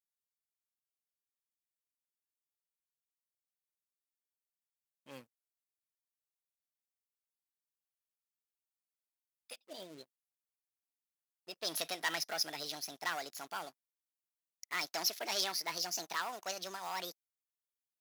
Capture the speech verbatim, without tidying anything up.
Hum. Depende. Depende, você tenta mais próxima da região central ali de São Paulo? Ah, então se for da região da região central, coisa de uma hora e